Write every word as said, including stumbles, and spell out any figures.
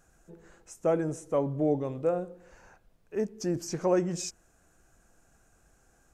Сталин стал богом, да? Эти психологические